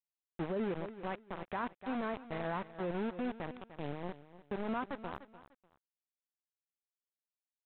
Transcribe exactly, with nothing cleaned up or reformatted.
Radio like a ghastly nightmare after an evening's entertainment in the Mother's